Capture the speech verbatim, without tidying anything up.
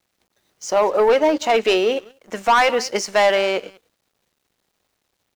So with H I V, the virus is very